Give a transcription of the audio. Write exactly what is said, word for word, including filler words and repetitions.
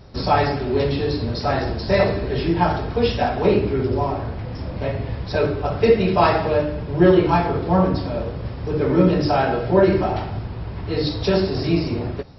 The size of the winches and the size of the sails, because you have to push that weight through the water. Okay? So a fifty-five foot really high performance boat with the room inside of a forty-five is just as easy.